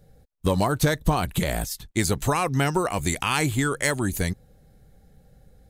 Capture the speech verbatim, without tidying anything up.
The Martech Podcast is a proud member of the I Hear Everything